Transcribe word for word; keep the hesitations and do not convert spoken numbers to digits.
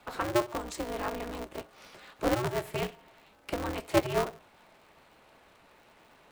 bajando considerablemente. Podemos decir que monasterios